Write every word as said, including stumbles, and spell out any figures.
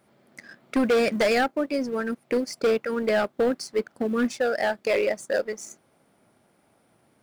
Today, the airport is one of two state-owned airports with commercial air carrier service.